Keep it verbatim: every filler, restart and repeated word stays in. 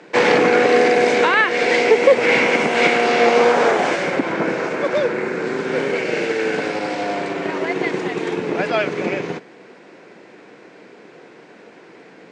I thought it was going in.